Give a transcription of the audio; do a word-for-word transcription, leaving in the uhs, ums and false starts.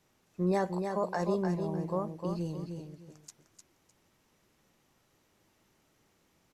imyaka uko ari mirongo irindwi